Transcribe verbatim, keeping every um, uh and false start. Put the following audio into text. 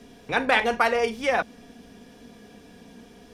งั้นแบ่งกันไปเลยไอ้เหี้ย